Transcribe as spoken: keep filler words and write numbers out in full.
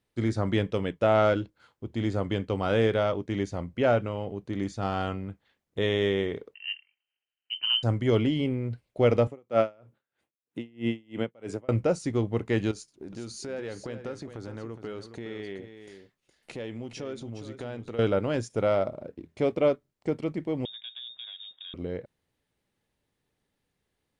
utilizan viento metal, utilizan viento madera, utilizan piano, utilizan, eh, utilizan violín, cuerda frotada. Y, y me parece fantástico porque ellos, ellos se darían cuenta si fuesen europeos que, que hay mucho de su música dentro de la nuestra. ¿Qué otra, qué otro tipo de música?